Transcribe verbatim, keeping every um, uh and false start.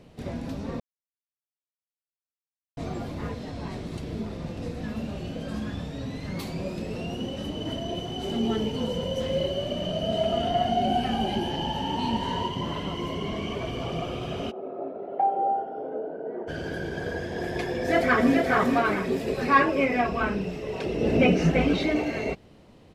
สถานีรถไฟช้างเอราวัณ Next station